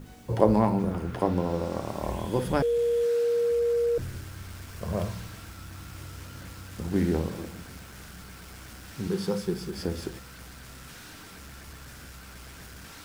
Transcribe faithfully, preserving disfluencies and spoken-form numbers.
On prendra, on prendra un refrain. Voilà. Oui, euh, mais ça c'est...